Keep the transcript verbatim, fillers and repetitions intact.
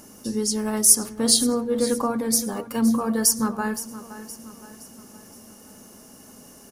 with the rise of professional video recorders like camcorders, mobiles,